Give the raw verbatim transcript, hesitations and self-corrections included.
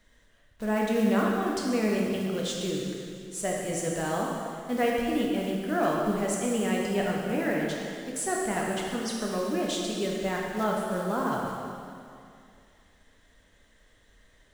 "But I do not want to marry an English duke," said Isabel, "and I pity any girl who has any idea of marriage except that which comes from a wish to give back love for love."